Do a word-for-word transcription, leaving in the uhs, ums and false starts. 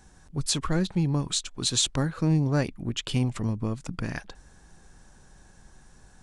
What surprised me most was a sparkling light which came from above the bat.